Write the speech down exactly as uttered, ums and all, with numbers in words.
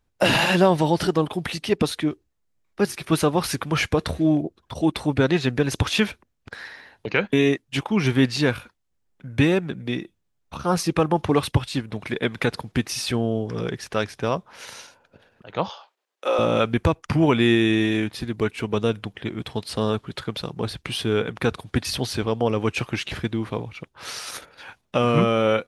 Euh, Là, on va rentrer dans le compliqué parce que, en fait, ce qu'il faut savoir, c'est que moi, je suis pas trop, trop, trop berné. J'aime bien les sportifs. Ok? Et du coup, je vais dire B M, mais principalement pour leurs sportifs, donc les M quatre compétitions, euh, et cetera, et cetera. D'accord? Euh, mais pas pour les, tu sais, les voitures banales, donc les E trente-cinq ou les trucs comme ça. Moi, c'est plus euh, M quatre compétition, c'est vraiment la voiture que je kifferais de ouf à avoir, tu vois. Mhm. Euh,